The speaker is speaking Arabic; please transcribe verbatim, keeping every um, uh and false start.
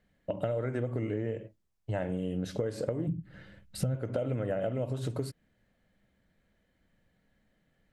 انا اوريدي باكل ايه، يعني مش كويس قوي. بس انا كنت قبل ما يعني قبل ما اخش القصه